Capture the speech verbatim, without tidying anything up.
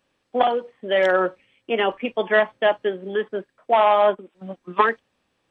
floats. There are, you know, people dressed up as Missus Claus, marching